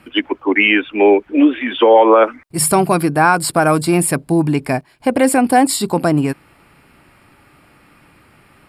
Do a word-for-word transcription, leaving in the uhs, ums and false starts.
de ecoturismo, nos isola. Estão convidados para a audiência pública representantes de companhias